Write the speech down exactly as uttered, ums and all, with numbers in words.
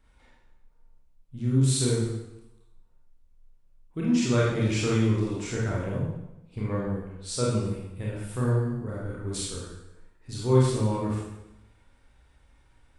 Yusuf, wouldn't you like me to show you a little trick I know? He murmured suddenly in a firm, rapid whisper, his voice no longer